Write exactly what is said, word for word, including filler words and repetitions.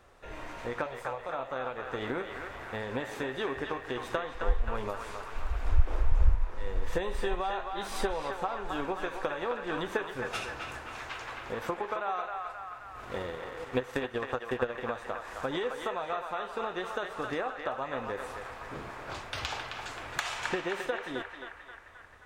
神様から与えられているメッセージを受け取っていきたいと思います。先週は一章のさんじゅうご節からよんじゅうに節、そこからメッセージをさせていただきました。イエス様が最初の弟子たちと出会った場面です。で、弟子たち